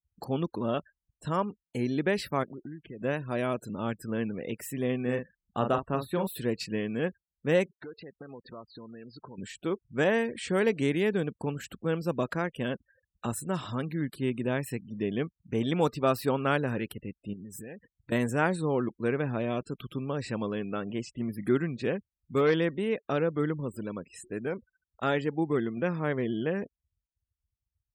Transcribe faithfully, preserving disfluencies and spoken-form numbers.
konukla tam elli beş farklı ülkede hayatın artılarını ve eksilerini, adaptasyon süreçlerini ve göç etme motivasyonlarımızı konuştuk. Ve şöyle geriye dönüp konuştuklarımıza bakarken aslında hangi ülkeye gidersek gidelim belli motivasyonlarla hareket ettiğimizi, benzer zorlukları ve hayata tutunma aşamalarından geçtiğimizi görünce böyle bir ara bölüm hazırlamak istedim. Ayrıca bu bölümde Hayvel ile